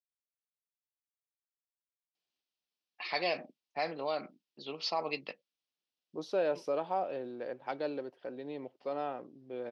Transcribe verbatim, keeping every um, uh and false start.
حاجة فاهم اللي هو ظروف صعبة جدًا. بُص، هي الصراحة ال الحاجة اللي بتخلّيني مقتنع ب